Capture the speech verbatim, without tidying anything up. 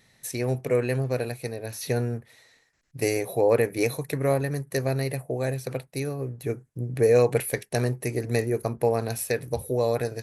sí es un problema para la generación de jugadores viejos que probablemente van a ir a jugar ese partido. Yo veo perfectamente que el medio campo van a ser dos jugadores